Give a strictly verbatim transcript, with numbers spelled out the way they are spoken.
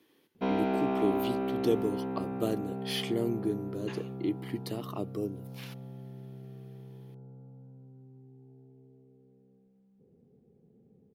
Le couple vit tout d'abord à Bad Schlangenbad et plus tard à Bonn.